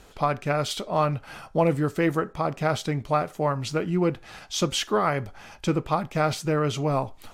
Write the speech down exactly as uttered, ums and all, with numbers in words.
podcast on one of your favorite podcasting platforms, that you would subscribe to the podcast there as well.